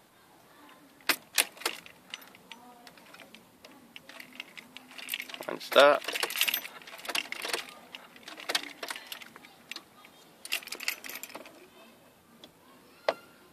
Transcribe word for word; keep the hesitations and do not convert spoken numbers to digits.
Once that.